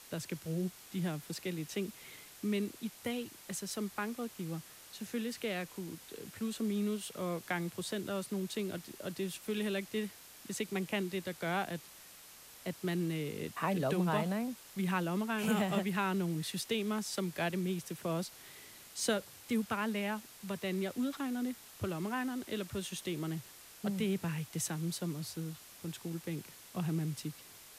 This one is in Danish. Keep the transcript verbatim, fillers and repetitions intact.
der skal bruge de her forskellige ting. Men i dag, altså som bankrådgiver, selvfølgelig skal jeg kunne plus og minus og gange procenter og sådan nogle ting, og det, og det er selvfølgelig heller ikke det, hvis ikke man kan det, der gør, at, at man øh, har en lommeregner, ikke? Vi har lommeregner, ja. Og vi har nogle systemer, som gør det meste for os. Så det er jo bare at lære, hvordan jeg udregner det på lommeregneren eller på systemerne. Og mm. det er bare ikke det samme som at sidde på en skolebænk og have matematik.